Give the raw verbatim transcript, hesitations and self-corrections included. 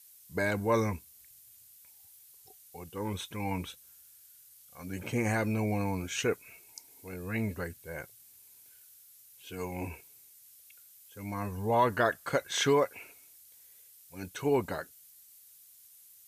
bad weather or thunderstorms, um, they can't have no one on the ship when it rains like that. So, so my vlog got cut short when the tour got